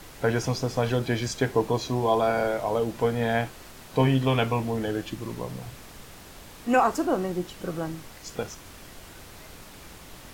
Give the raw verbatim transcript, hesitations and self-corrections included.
takže jsem se snažil těžit z těch kokosů, ale, ale úplně to jídlo nebyl můj největší problém. No, no a co byl největší problém? Stres.